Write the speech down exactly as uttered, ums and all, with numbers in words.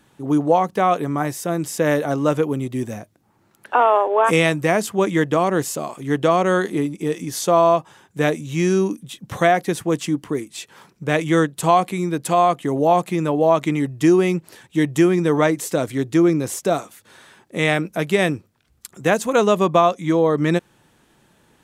We walked out, and my son said, "I love it when you do that." Oh, wow. And that's what your daughter saw. Your daughter you saw that you practice what you preach, that you're talking the talk, you're walking the walk, and you're doing you're doing the right stuff. You're doing the stuff. And again, that's what I love about your ministry.